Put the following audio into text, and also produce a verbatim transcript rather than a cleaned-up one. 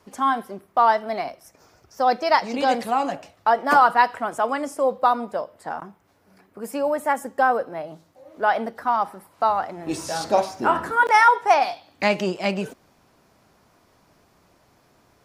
times in five minutes. So I did actually. You need go a clonic. I no, I've had clonics. I went and saw a bum doctor because he always has a go at me, like in the car for farting and it's stuff. It's disgusting. I can't help it. Eggy, eggy.